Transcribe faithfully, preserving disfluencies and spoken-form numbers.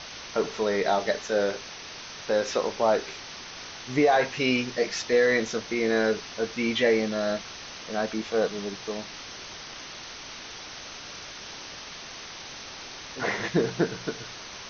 hopefully I'll get to the sort of like V I P experience of being a, a D J in a in Ibiza. That'd be really cool.